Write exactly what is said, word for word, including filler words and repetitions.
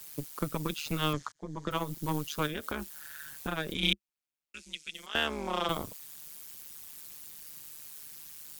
как обычно, какой бэкграунд был у человека. И не понимаем,